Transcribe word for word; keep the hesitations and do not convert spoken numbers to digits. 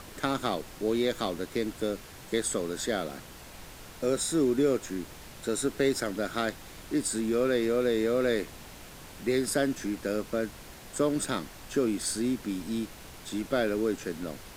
他好我也好的天歌给守了下来。而四五六局则是非常的嗨，一直游垒游垒游垒，连三局得分，中场就以十一比一击败了味全龙。